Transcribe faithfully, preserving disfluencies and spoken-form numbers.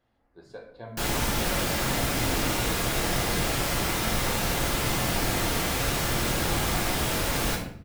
The September